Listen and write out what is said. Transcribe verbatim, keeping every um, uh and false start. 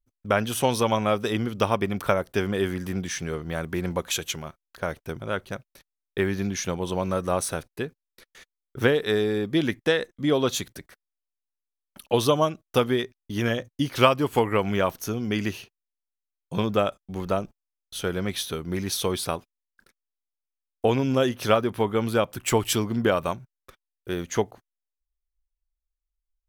Bence son zamanlarda Emir daha benim karakterime evrildiğini düşünüyorum. Yani benim bakış açıma, karakterime derken evrildiğini düşünüyorum. O zamanlar daha sertti. Ve e, birlikte bir yola çıktık. O zaman tabii yine ilk radyo programı yaptığım Melih. Onu da buradan söylemek istiyorum. Melih Soysal. Onunla ilk radyo programımızı yaptık. Çok çılgın bir adam. Ee, çok